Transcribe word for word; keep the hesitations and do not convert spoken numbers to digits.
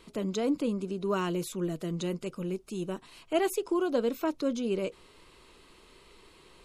tangente individuale sulla tangente collettiva, era sicuro d'aver fatto agire